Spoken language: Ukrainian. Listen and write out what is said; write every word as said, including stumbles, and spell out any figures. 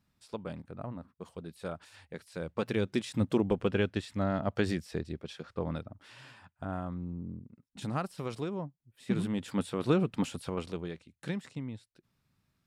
слабенько, да, в них виходить ця, як це, патріотична, турбопатріотична опозиція, типу, чи хто вони там. Ем, Чонгар – це важливо, всі розуміють, чому це важливо, тому що це важливо як і Кримський міст,